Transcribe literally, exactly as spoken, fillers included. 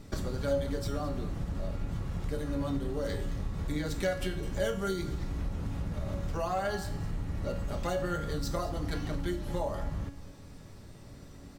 By the time he gets around to uh, getting them underway, he has captured every uh, prize that a piper in Scotland can compete for.